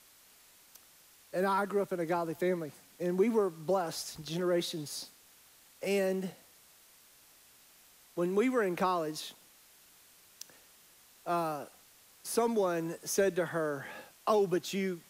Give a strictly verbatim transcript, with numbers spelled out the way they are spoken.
And I grew up in a godly family, and we were blessed generations. And when we were in college, uh, someone said to her, oh, but you